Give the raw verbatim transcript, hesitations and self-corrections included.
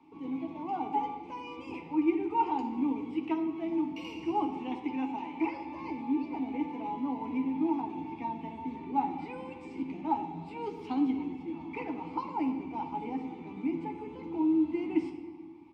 っていう方は絶対にお昼ご飯の時間帯のピークをずらしてください。大体ミニバのレストランのお昼ご飯の時間帯のピークはじゅういちじからじゅうさんじなんですよ。ければハロウィンとか春休みとかめちゃくちゃ混んでるし